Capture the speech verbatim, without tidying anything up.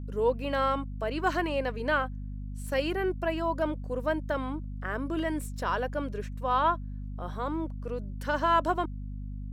रोगिणां परिवहनेन विना सैरन्प्रयोगं कुर्वन्तं आम्ब्युलेन्स् चालकं दृष्ट्वा अहं क्रुद्धः अभवम्।